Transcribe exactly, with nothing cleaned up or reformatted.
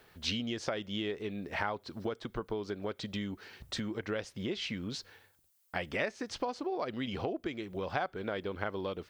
genius idea in how to, what to propose and what to do to address the issues, I guess it's possible. I'm really hoping it will happen. I don't have a lot of